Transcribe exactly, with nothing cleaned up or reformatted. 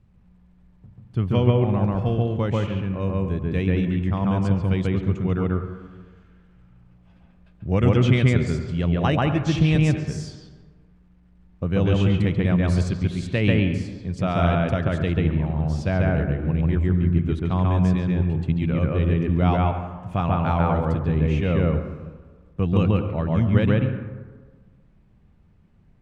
to vote, vote on, on our poll question of the day. Leave your comments on Facebook and Twitter. What are, what are the chances? chances? Do you, you like, like the chances of L S U taking down Mississippi State inside Tiger Stadium on Saturday? I want to hear from you. Give those comments in. We'll continue to update it throughout the final hour of today's show. But look, are you ready?